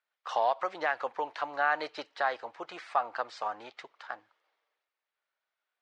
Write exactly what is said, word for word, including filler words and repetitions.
ขอพระวิญญาณของพระองค์ทำงานในจิตใจของผู้ที่ฟังคำสอนนี้ทุกท่าน